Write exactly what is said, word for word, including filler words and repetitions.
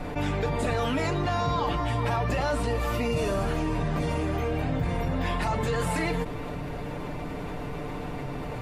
But tell me now, how does it feel? How does it feel?